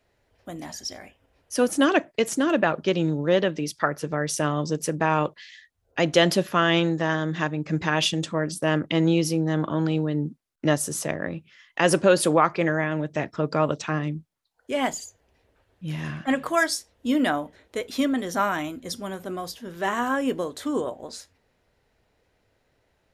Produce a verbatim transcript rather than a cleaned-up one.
when necessary. So it's not a, it's not about getting rid of these parts of ourselves. It's about identifying them, having compassion towards them, and using them only when necessary, as opposed to walking around with that cloak all the time. Yes. Yeah. And of course, you know that human design is one of the most valuable tools